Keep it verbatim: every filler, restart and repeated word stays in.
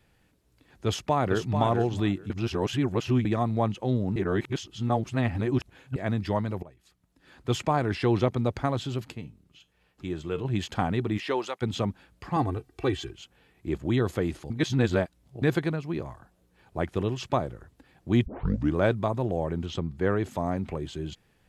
The spider, the spider models the beyond one's own and enjoyment of life. The spider shows up in the palaces of kings. He is little, he's tiny, but he shows up in some prominent places. If we are faithful, is that significant as we are, like the little spider, we will be led by the Lord into some very fine places.